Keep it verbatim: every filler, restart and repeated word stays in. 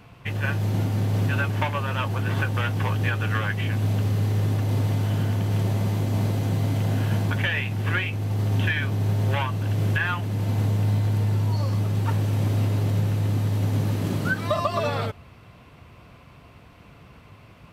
You'll then follow that up with a sit burn towards the other direction. Okay, three, two, one, now.